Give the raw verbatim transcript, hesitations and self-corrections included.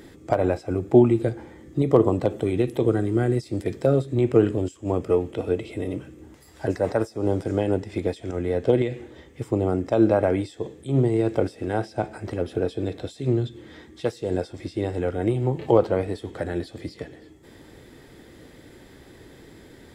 para la salud pública, ni por contacto directo con animales infectados, ni por el consumo de productos de origen animal. Al tratarse de una enfermedad de notificación obligatoria, es fundamental dar aviso inmediato al SENASA ante la observación de estos signos, ya sea en las oficinas del organismo o a través de sus canales oficiales.